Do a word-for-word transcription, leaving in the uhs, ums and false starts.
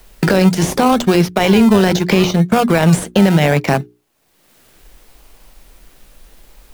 We're going to start with bilingual education programs in America.